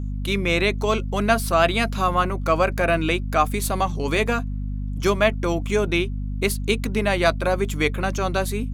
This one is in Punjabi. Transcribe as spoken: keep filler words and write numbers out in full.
ਕੀ ਮੇਰੇ ਕੋਲ ਉਨ੍ਹਾਂ ਸਾਰੀਆਂ ਥਾਵਾਂ ਨੂੰ ਕਵਰ ਕਰਨ ਲਈ ਕਾਫ਼ੀ ਸਮਾਂ ਹੋਵੇਗਾ ਜੋ ਮੈਂ ਟੋਕੀਓ ਦੀ ਇਸ ਇੱਕ ਦਿਨਾ ਯਾਤਰਾ ਵਿੱਚ ਵੇਖਣਾ ਚਾਹੁੰਦਾ ਸੀ?